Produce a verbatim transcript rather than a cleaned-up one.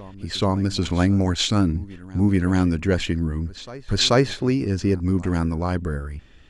He saw Missus Langmore's son moving around the dressing room precisely as he had moved around the library.